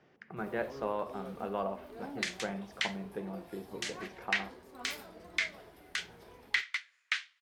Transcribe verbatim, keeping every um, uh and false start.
My dad saw um, a lot of like his friends commenting on Facebook that his car